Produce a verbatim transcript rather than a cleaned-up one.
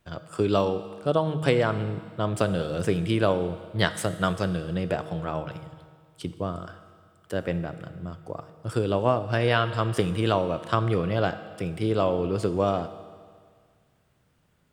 นะครับคือเราก็ต้องพยายามนำเสนอสิ่งที่เราอยากนำเสนอในแบบของเราอะไรเงี้ยคิดว่าจะเป็นแบบนั้นมากกว่าก็คือเราก็พยายามทำสิ่งที่เราแบบทำอยู่เนี่ยแหละสิ่งที่เรารู้สึกว่า